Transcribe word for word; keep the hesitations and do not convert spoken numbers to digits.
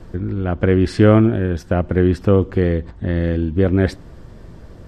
La previsión está previsto que el viernes